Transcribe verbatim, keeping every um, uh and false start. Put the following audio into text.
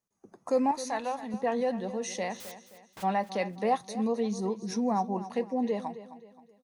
Commence alors une période de recherche dans laquelle Berthe Morisot joue un rôle prépondérant.